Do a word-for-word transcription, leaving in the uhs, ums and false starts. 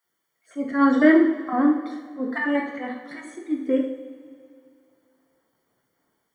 C'est un jeune hante au caractère précipité.